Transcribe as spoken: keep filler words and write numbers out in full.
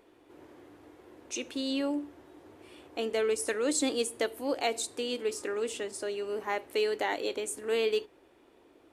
G P U, and the resolution is the Full H D resolution, so you will have feel that it is really